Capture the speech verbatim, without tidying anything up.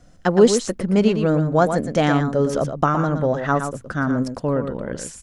I wish the committee room wasn't down those abominable House of Commons corridors.